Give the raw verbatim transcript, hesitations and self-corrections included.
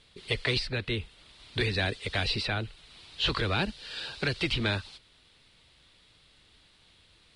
एक्काइस गते दुई हजार एकासी साल शुक्रबार र तिथिमा